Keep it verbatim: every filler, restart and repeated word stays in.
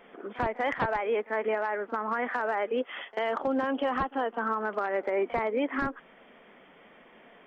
سایت‌های خبری ایتالیا و روزنامه‌های خبری خوندم که حتی اتهام واردات جدید هم